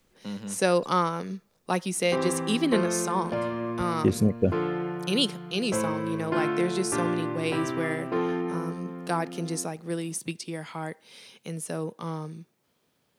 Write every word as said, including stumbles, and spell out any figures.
Mm-hmm. So, um, like you said, just even in a song, um, yes, any any song, you know, like there's just so many ways where um, God can just like really speak to your heart. And so, um,